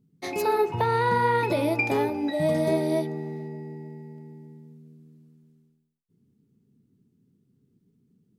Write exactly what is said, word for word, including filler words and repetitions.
Somebody tell me.